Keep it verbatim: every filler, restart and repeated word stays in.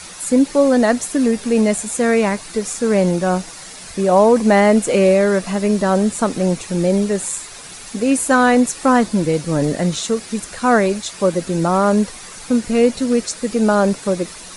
simple and absolutely necessary act of surrender, the old man's air of having done something tremendous. These signs frightened Edwin and shook his courage for the demand compared to which the demand for the